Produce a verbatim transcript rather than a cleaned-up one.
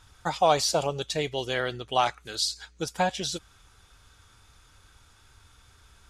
how I sat on the table there in the blackness, with patches of